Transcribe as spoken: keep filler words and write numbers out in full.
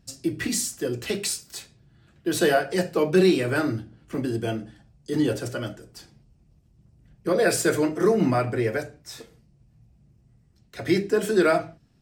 episteltext, det vill säga ett av breven från Bibeln i Nya testamentet. Jag läser från Romarbrevet, kapitel fyra,